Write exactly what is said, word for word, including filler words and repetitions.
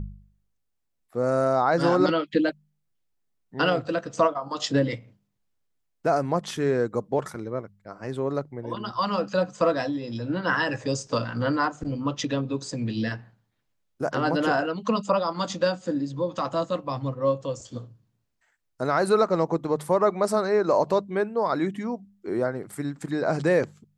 فعايز ما اقول ما لك. انا قلت لك انا مم. قلت لك اتفرج على الماتش ده ليه؟ لا الماتش جبار، خلي بالك، يعني عايز اقول لك من هو ال... انا انا قلت لك اتفرج عليه ليه؟ لان انا عارف يا اسطى، يعني انا عارف ان الماتش جامد اقسم بالله. لا انا ده الماتش، انا انا ممكن اتفرج على الماتش ده في الاسبوع بتاع ثلاث اربع مرات اصلا. انا عايز اقول لك انا كنت بتفرج مثلا ايه لقطات منه على اليوتيوب، يعني في ال... في الاهداف.